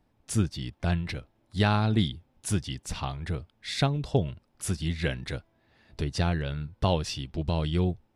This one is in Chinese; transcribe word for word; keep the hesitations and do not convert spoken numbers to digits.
自己担着，压力自己藏着，伤痛自己忍着，对家人报喜不报忧，